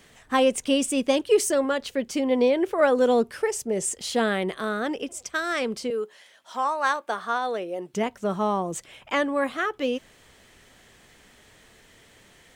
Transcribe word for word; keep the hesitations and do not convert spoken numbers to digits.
Hi, it's Casey. Thank you so much for tuning in for a little Christmas shine on. It's time to haul out the holly and deck the halls. And we're happy